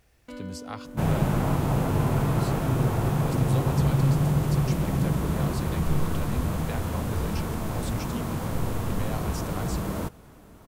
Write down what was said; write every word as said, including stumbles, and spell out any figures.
Dem missachten aus dem Sommer zweitausendfünfzehn spektakulär aus Energieunternehmen und Bergbaugesellschaften ausgestiegen, die mehr als dreißig